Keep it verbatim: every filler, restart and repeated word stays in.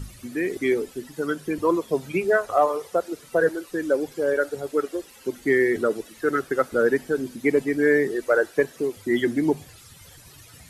de que precisamente no nos obliga a avanzar necesariamente en la búsqueda de grandes acuerdos, porque la oposición, en este caso la derecha, ni siquiera tiene eh, para el tercio que ellos mismos